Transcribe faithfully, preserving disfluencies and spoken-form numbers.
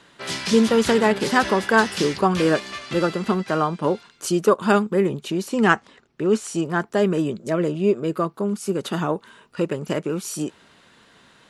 面對世界其他國家調降利率，美國總統特朗普持續向美聯儲施壓，表示壓低美元有利於美國公司嘅出口。佢並且表示，